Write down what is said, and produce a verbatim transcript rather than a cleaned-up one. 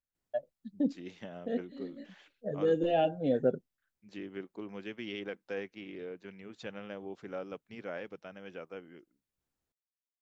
जी हाँ बिल्कुल। और जैसे आदमी है सर। जी बिल्कुल, मुझे भी यही लगता है कि अ, जो न्यूज़ चैनल है वो फिलहाल अपनी राय बताने में ज्यादा